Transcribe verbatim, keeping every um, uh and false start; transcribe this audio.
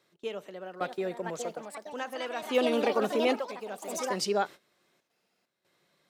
quiero celebrarlo aquí hoy con vosotros. Una celebración y un reconocimiento que quiero hacer extensiva